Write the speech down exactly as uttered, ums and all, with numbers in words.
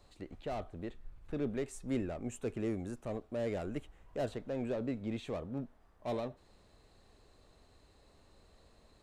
İşte iki artı bir triplex villa, müstakil evimizi tanıtmaya geldik. Gerçekten güzel bir girişi var. Bu alan